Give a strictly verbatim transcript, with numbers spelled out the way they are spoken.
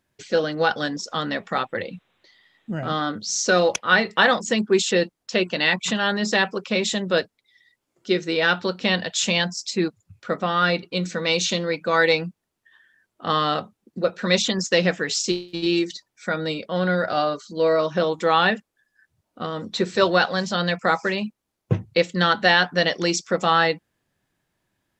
filling wetlands on their property. Right. Um, so I, I don't think we should take an action on this application, but give the applicant a chance to provide information regarding uh, what permissions they have received from the owner of Laurel Hill Drive um, to fill wetlands on their property. If not that, then at least provide